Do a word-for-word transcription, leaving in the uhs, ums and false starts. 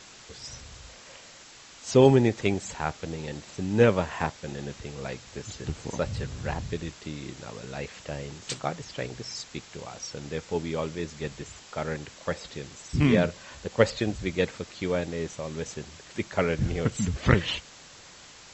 So many things happening, and it's never happened anything like this in such a rapidity in our lifetime. So God is trying to speak to us, and therefore we always get these current questions. Hmm. We are, the questions we get for Q and A is always in the current news. Fresh.